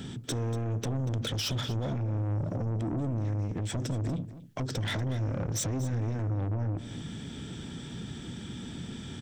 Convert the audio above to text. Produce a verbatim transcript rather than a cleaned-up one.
طبعا بترشح لي بقى، بيقولوا إن يعني الفترة دي أكتر حاجة سعيدة هي موضوع